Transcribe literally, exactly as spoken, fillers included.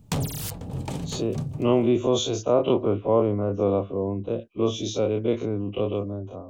Se non vi fosse stato quel foro in mezzo alla fronte, lo si sarebbe creduto addormentato.